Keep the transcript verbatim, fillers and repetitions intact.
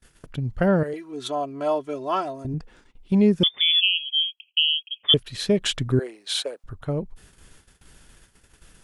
Captain Perry was on Melville Island, he knew the fifty-six degrees, said Procope.